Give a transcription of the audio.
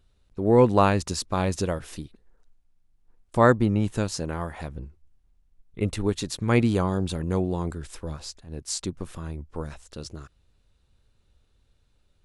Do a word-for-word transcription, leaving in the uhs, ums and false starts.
The world lies despised at our feet, far beneath us and our heaven, into which its mighty arms are no longer thrust, and its stupefying breath does not